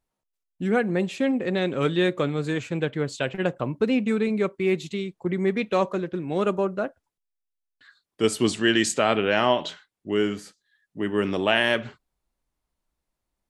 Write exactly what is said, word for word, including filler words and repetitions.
You had mentioned in an earlier conversation that you had started a company during your PhD. Could you maybe talk a little more about that? This was really started out with, we were in the lab